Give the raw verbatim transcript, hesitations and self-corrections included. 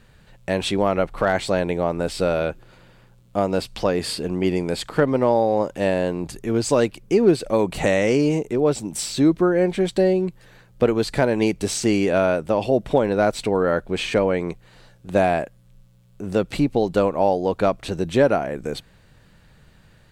and she wound up crash landing on this uh, on this place and meeting this criminal, and it was like, it was okay. It wasn't super interesting, but it was kind of neat to see. Uh, the whole point of that story arc was showing that the people don't all look up to the Jedi. This